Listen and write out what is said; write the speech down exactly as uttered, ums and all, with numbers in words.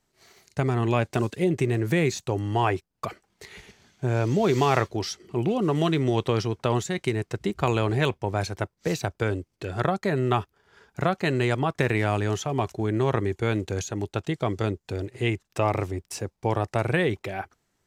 Tämän on laittanut entinen Veiston Maikka. Moi Markus, luonnon monimuotoisuutta on sekin, että tikalle on helppo väsätä pesäpönttö. Rakenna, rakenne ja materiaali on sama kuin normipöntöissä, mutta tikan pönttöön ei tarvitse porata reikää.